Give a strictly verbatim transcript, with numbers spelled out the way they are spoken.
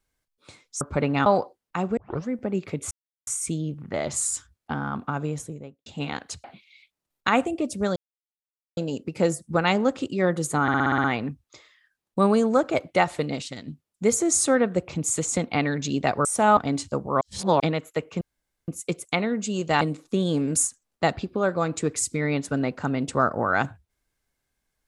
So putting out, oh, I wish everybody could see this. Um, obviously they can't. I think it's really neat because when I look at your design, when we look at definition, this is sort of the consistent energy that we're so into the world, and it's the it's, it's energy that and themes that people are going to experience when they come into our aura.